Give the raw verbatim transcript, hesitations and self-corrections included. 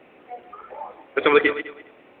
Let's look at